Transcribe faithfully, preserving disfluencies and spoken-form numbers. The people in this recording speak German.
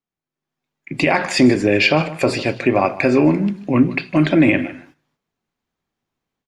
Die Aktiengesellschaft versichert Privatpersonen und Unternehmen.